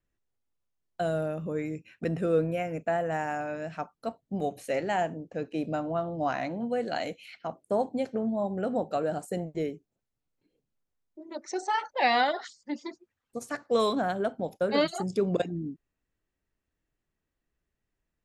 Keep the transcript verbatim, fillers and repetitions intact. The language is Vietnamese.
Ờ, hồi bình thường nha, người ta là học cấp một sẽ là thời kỳ mà ngoan ngoãn với lại học tốt nhất đúng không? Lớp một cậu là học sinh gì? Cũng được xuất sắc hả? Xuất sắc luôn hả? Lớp một tớ được Ừ. học sinh trung bình.